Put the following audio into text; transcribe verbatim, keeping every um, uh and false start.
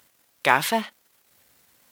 kaffe